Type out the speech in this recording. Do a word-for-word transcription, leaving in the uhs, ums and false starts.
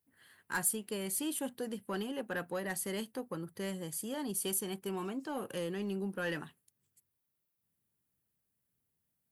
Así que sí, yo estoy disponible para poder hacer esto cuando ustedes decidan y si es en este momento, eh, no hay ningún problema.